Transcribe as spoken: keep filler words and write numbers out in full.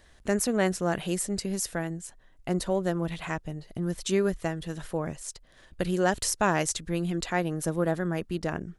Then Sir Launcelot hastened to his friends, and told them what had happened, and withdrew with them to the forest. But he left spies to bring him tidings of whatever might be done.